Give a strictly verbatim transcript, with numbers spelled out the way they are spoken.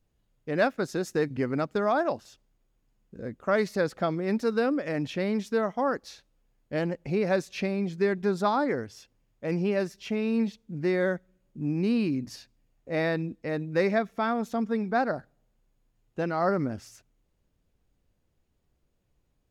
In Ephesus, they've given up their idols. Christ has come into them and changed their hearts. And he has changed their desires. And he has changed their needs. And, and they have found something better than Artemis.